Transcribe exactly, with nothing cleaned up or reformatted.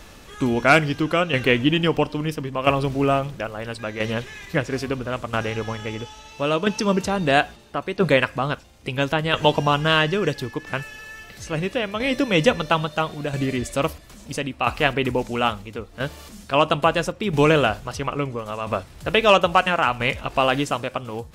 Tuh kan gitu kan, yang kayak gini nih oportunis habis makan langsung pulang dan lain-lain sebagainya. Nggak serius, itu beneran pernah ada yang ngomongin kayak gitu. Walaupun cuma bercanda, tapi itu gak enak banget. Tinggal tanya mau kemana aja udah cukup kan. Selain itu emangnya itu meja mentang-mentang udah di reserve bisa dipakai sampai dibawa pulang gitu. Huh? Kalau tempatnya sepi boleh lah, masih maklum gue nggak apa-apa. Tapi kalau tempatnya rame, apalagi sampai penuh,